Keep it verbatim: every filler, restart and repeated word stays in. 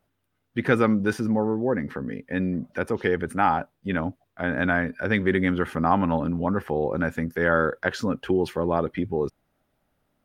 because I'm this is more rewarding for me, and that's okay if it's not, you know. And, and I, I think video games are phenomenal and wonderful, and I think they are excellent tools for a lot of people.